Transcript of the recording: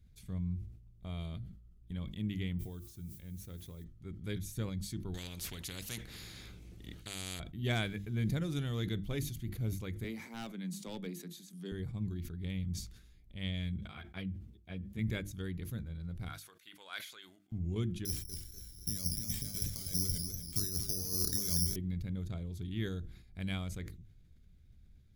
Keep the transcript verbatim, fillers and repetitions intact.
from uh, you know indie game ports and, and such. Like the, they're selling super well on Switch, and I think uh, yeah, Nintendo's in a really good place just because like they have an install base that's just very hungry for games, and I I, I think that's very different than in the past where people actually would just you know be satisfied with, with three or four you know big Nintendo titles a year, and now it's like